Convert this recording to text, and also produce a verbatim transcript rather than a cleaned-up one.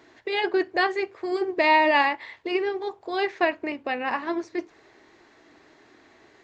मेरा घुटना से खून बह रहा है, लेकिन हमको कोई फर्क नहीं पड़ रहा। हम उस पर